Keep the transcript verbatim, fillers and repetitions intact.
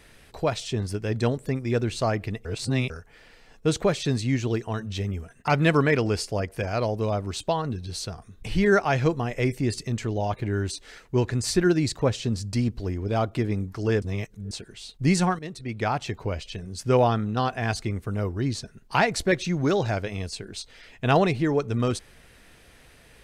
questions that they don't think the other side can answer. Those questions usually aren't genuine. I've never made a list like that, although I've responded to some. Here, I hope my atheist interlocutors will consider these questions deeply without giving glib answers. These aren't meant to be gotcha questions, though I'm not asking for no reason. I expect you will have answers, and I want to hear what the most